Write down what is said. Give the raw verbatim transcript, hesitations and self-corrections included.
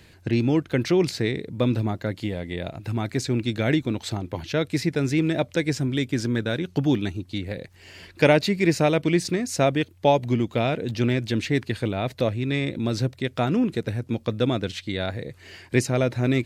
Remote control से बम धमाका किया गया। धमाके से उनकी गाड़ी को नुकसान पहुंचा। किसी तंजीम ने अब तक इस हमले की जिम्मेदारी कबूल नहीं की है। कराची की रिसाला पुलिस ने साबिक पॉप गुलूकार जुनैद जमशेद के खिलाफ तौहीन मजहब के कानून के तहत मुकदमा दर्ज किया है। रिसाला थाने